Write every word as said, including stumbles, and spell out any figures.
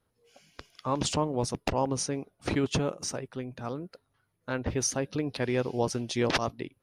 Armstrong was a promising future cycling talent, and his cycling career was in jeopardy.